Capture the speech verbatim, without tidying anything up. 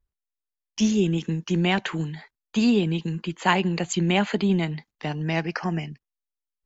Diejenigen, die mehr tun, diejenigen, die zeigen, dass sie mehr verdienen, werden mehr bekommen.